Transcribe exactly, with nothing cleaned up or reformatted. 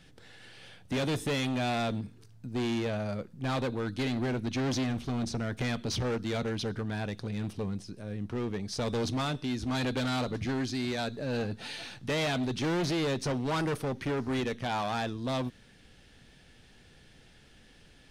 The other thing, um, the, uh, now that we're getting rid of the Jersey influence in our campus herd, the udders are dramatically influence, uh, improving. So those Montes might have been out of a Jersey uh, uh, dam. The Jersey, it's a wonderful pure breed of cow. I love